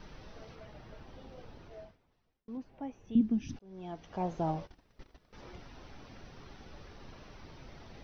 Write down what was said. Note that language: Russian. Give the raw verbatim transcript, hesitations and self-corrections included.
Ну, спасибо, что не отказал.